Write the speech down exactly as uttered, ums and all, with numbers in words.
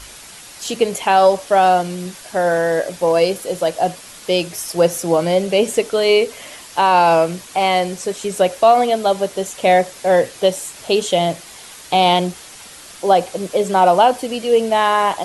she can tell from her voice is like a big Swiss woman, basically. Um, and so she's like falling in love with this character, or this patient, and like is not allowed to be doing that.